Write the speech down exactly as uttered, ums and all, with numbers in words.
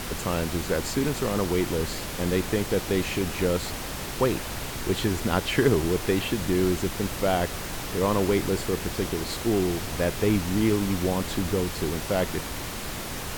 at times is that students are on a wait list and they think that they should just wait, which is not true. What they should do is, if in fact they're on a wait list for a particular school that they really want to go to. In fact, if